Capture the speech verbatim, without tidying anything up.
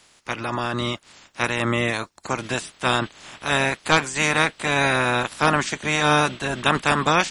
پەرلەمانی هەرێمی کوردستان. کاک زیرەک، خانم شکریە، دەمتان باش.